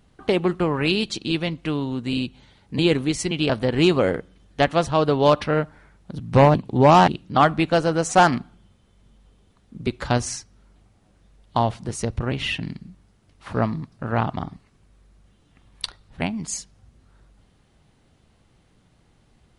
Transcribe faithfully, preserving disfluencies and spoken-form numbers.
able to reach even to the near vicinity of the river. That was how the water was boiling. Why? Not because of the sun, because of the separation from Rama. Friends,